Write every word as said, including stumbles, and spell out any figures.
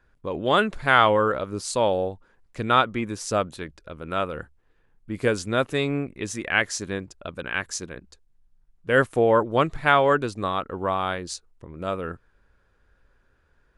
But one power of the soul cannot be the subject of another, because nothing is the accident of an accident. Therefore, one power does not arise from another.